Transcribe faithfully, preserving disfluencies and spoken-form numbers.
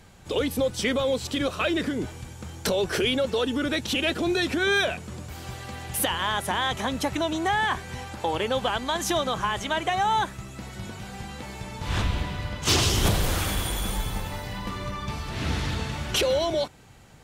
ドイツの中盤を仕切るハイネ君、得意のドリブルで切れ込んでいく。さあさあ観客のみんな、俺のワンマンショーの始まりだよ。今日も